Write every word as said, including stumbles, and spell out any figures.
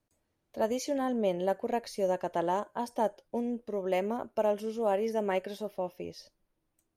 Tradicionalment, la correcció de català ha estat un problema per als usuaris de Microsoft Office.